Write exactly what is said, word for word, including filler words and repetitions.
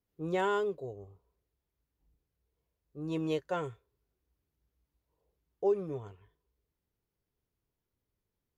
Nyango, Nyimyekan, Onyuan.